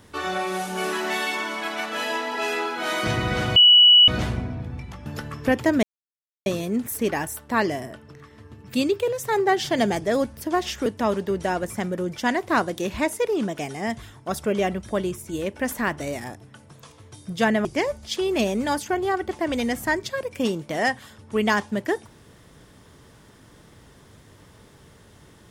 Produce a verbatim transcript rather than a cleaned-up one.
ප්‍රථමයෙන් සිරස් තල. ගිනිකෙල සංදර්ශන මැද උත්සවශ්‍රුත අවුරුදු උදාව සැමරු ජනතාවගේ හැසිරීම ගැන ඔස්ට්‍රේලියානු පොලිසියේ ප්‍රසාදය. ජනවිට චීනයෙන් ඔස්ට්‍රේලියාවට පැමිණෙන සංචාරකයින්ට ඍණාත්මක